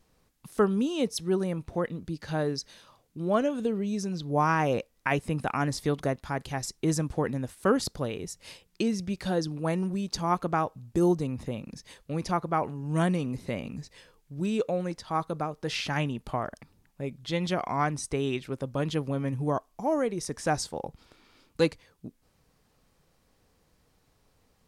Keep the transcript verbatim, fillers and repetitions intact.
for me, it's really important because one of the reasons why I think the Honest Field Guide podcast is important in the first place is because when we talk about building things, when we talk about running things, we only talk about the shiny part. Like Ginger on stage with a bunch of women who are already successful. Like